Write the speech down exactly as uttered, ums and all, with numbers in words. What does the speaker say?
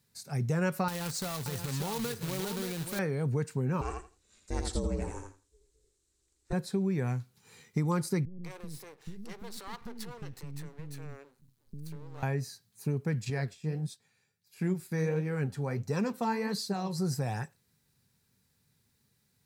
identify ourselves as the moment we're living in failure, of which we're not. That's who we are. That's who we are. He wants to get us to give us opportunity to return through lies, through projections, through failure, and to identify ourselves as that.